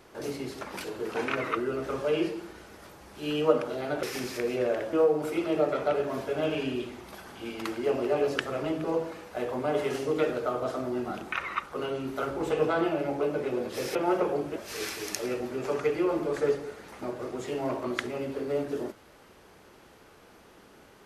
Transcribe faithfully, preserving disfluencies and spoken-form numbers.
crisis que tenía que vivir en nuestro país. Y bueno, en esta crisis sería, un fin era tratar de contener y, y digamos, darle asesoramiento al comercio y a la industria que estaba pasando muy mal. Con el transcurso de los años nos dimos cuenta que, bueno, en este momento cumple, eh, había cumplido su objetivo, entonces nos propusimos con el señor intendente, con